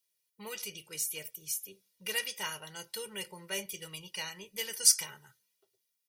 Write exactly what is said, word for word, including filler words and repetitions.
Molti di questi artisti gravitavano attorno ai conventi domenicani della Toscana.